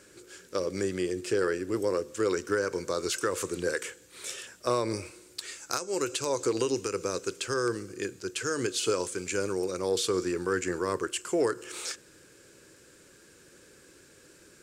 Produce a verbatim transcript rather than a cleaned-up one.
uh, Mimi and Carrie. We want to really grab them by the scruff of the neck. Um, I want to talk a little bit about the term, the term itself in general, and also the emerging Roberts Court.